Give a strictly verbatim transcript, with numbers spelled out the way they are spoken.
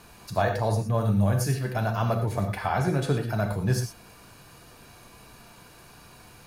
zweitausendneunundneunzig wirkt eine Armbanduhr von Casio natürlich anachronistisch.